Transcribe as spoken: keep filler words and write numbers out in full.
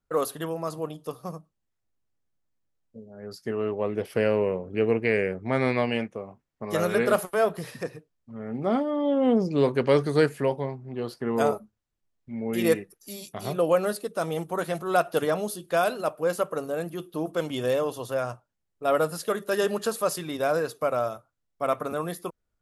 pero escribo más bonito. Yo escribo igual de feo. Yo creo que, bueno, no miento. Con la ¿Tienes letra de... fea o qué? eh, No, lo que pasa es que soy flojo. Yo Ah, escribo y, de- muy... y, y Ajá. lo bueno es que también, por ejemplo, la teoría musical la puedes aprender en YouTube, en videos, o sea, la verdad es que ahorita ya hay muchas facilidades para, para aprender un instrumento.